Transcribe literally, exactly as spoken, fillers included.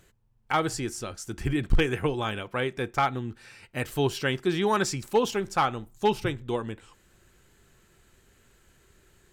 obviously it sucks that they didn't play their whole lineup, right? That Tottenham at full strength, because you want to see full strength Tottenham, full strength Dortmund.